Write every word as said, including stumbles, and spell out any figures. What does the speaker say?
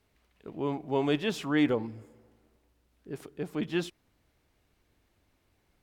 When, when we just read them, if if we just